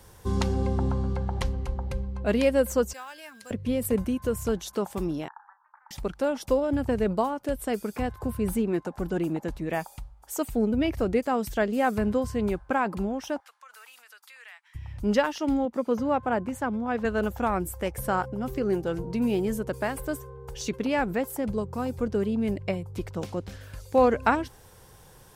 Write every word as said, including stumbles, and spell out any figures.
Rrjetet sociale janë bërë pjesë e ditës së çdo fëmie. Për këtë shtohen edhe debatet sa i përket kufizimit të përdorimit të tyre. Së fundmi, këto ditë Australia vendosi një prag moshe të përdorimit të tyre. Ngjashëm u propozua para disa muajve edhe në Francë, teksa në fillim të dy mijë e njëzet e pesës Shqipëria vetë se bllokoi përdorimin e TikTokut. Por është